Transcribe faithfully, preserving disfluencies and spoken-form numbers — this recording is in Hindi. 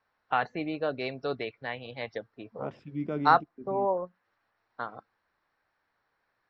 आरसीबी का गेम तो देखना ही है जब भी हो। आरसीबी का गेम आप तो तो हाँ